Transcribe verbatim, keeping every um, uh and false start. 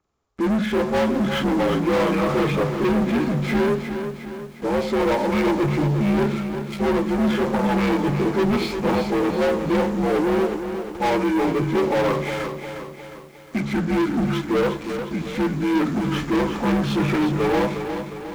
İnşallah inşallah yani arkadaşlar önce iki, daha sonra ana yıldaki bir, sonra geniş yapan ana yıldaki otobüs, daha sonra hem de nolu ani yıldaki araç. iki bir üç dört, iki bir üç dört hangi seçenekte var?